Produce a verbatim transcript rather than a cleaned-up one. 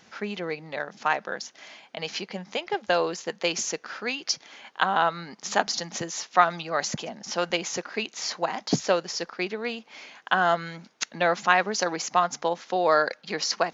secretory nerve fibers. And if you can think of those, that they secrete um, substances from your skin. So they secrete sweat. So the secretory um, nerve fibers are responsible for your sweat